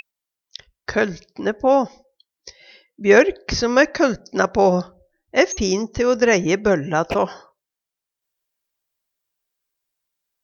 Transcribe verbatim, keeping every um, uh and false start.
Køltne på. Bjørk som er køltna på, er fint til å dreie bølla tå.